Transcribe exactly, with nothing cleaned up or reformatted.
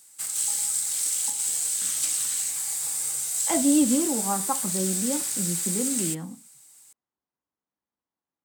Ad yidir uɣer taqbayli deg tlelli.